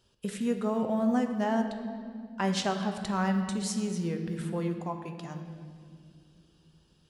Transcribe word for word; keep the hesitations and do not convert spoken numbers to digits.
If you go on like that, I shall have time to seize you before you cock again.